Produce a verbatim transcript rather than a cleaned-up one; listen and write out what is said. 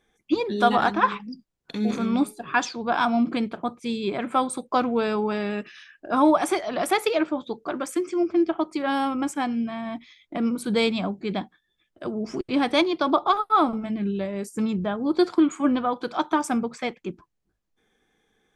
في لا طبقة انا. تحت، وفي م-م. النص حشو بقى، ممكن تحطي قرفة وسكر و... و... هو أس... الأساسي قرفة وسكر، بس انتي ممكن تحطي بقى مثلا آه، سوداني أو كده. وفوقيها تاني طبقة من السميد ده، وتدخل الفرن بقى وتتقطع سمبوكسات كده.